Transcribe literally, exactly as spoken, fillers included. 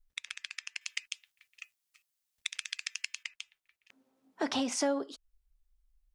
Okay, so